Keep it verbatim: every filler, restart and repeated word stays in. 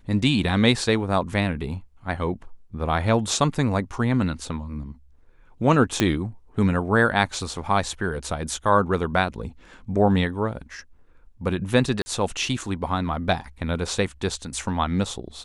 Indeed, I may say without vanity, I hope, that I held something like preeminence among them. One or two, whom in a rare access of high spirits I had scarred rather badly, bore me a grudge, but it vented itself chiefly behind my back and at a safe distance from my missiles